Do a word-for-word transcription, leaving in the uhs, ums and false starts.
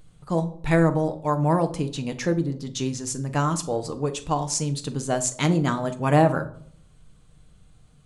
parable, or moral teaching attributed to Jesus in the Gospels of which Paul seems to possess any knowledge whatever.